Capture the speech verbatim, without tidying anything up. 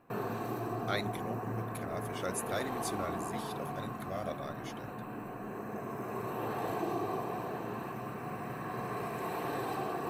Ein Knoten wird grafisch als dreidimensionale Sicht auf einen Quader dargestellt.